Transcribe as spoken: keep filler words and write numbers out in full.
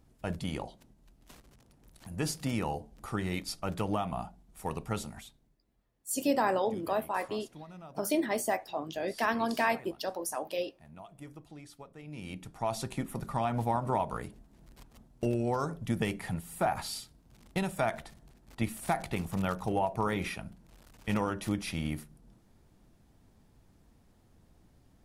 a deal. And this deal creates a dilemma for the prisoners. 司機大佬唔該快啲，頭先喺石塘咀嘉安街跌咗部手機。And not give the police what they need to prosecute for the crime of armed robbery, or do they confess, in effect, defecting from their cooperation in order to achieve